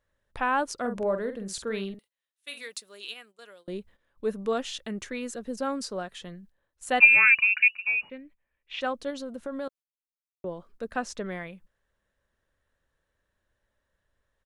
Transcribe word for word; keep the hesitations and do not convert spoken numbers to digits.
Paths are bordered and screened, figuratively and literally, with bush and trees of his own selection, set shelters of the familiar, the customary.